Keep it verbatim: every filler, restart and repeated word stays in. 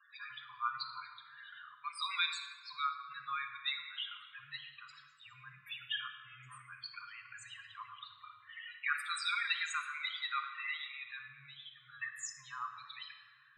vielleicht auch gar nicht so weit. Und somit sogar eine neue Bewegung geschaffen, nämlich das Human Future Movement. Da reden wir sicherlich auch noch drüber. Ganz persönlich ist er für mich jedoch derjenige, der mich im letzten Jahr wirklich